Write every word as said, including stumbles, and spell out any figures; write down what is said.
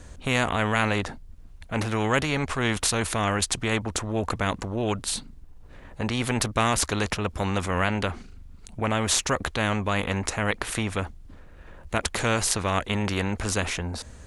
Here I rallied, and had already improved so far as to be able to walk about the wards, and even to bask a little upon the veranda, when I was struck down by enteric fever, that curse of our Indian possessions.